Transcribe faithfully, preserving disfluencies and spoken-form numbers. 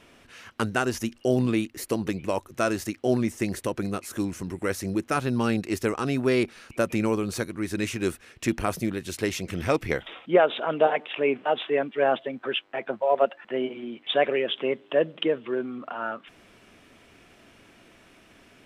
And that is the only stumbling block. That is the only thing stopping that school from progressing. With that in mind, is there any way that the Northern Secretaries Initiative to pass new legislation can help here? Yes, and actually that's the interesting perspective of it. The Secretary of State did give room uh,